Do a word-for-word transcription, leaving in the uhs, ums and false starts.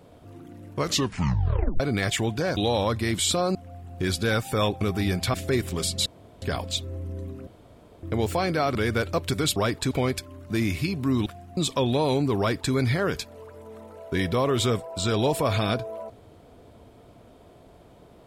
But Supreme had a natural death. Law gave son. His death fell into the entire faithless scouts. And we'll find out today that up to this right to point, the Hebrew alone the right to inherit. The daughters of Zelophehad